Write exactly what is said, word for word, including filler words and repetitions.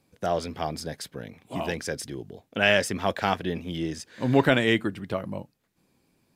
thousand pounds next spring. Wow. He thinks that's doable. And I asked him how confident he is. And what kind of acreage are we talking about?